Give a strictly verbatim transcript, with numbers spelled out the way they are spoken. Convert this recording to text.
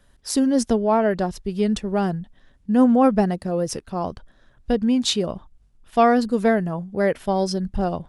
Soon as the water doth begin to run, no more Benico is it called, but Mincio, far as Governo, where it falls in Po.